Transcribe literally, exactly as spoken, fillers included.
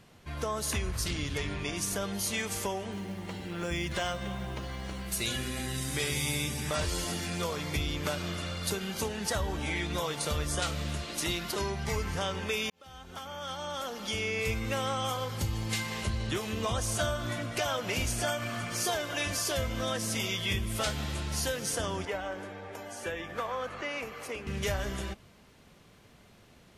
多少次令你深宵風淚等，情未泯，愛未泯，春風秋雨愛再生，前途伴行未白亦暗，用我心交你身，相戀相愛是緣分，雙手一世我的情人。